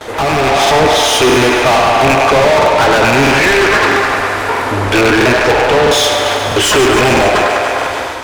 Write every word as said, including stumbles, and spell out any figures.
À mon sens, ce n'est pas encore à la mesure de l'importance de ce moment.